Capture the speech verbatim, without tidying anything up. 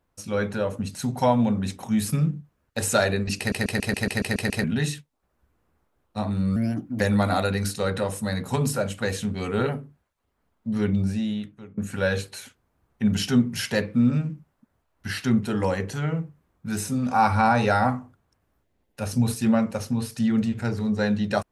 Leute auf mich zukommen und mich grüßen. Es sei denn, ich kenne kenn, kenn, kenn, kenn, kenn, kenn, kenn, kenn, ähm, Ja. wenn man allerdings Leute auf meine Kunst ansprechen würde, würden sie, würden vielleicht in bestimmten Städten bestimmte Leute wissen, aha, ja, das muss jemand, das muss die und die Person sein, die das